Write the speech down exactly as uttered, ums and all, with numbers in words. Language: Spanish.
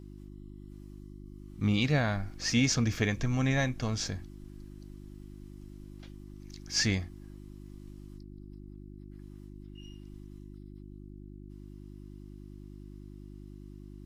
Mira, sí, son diferentes monedas entonces. Sí.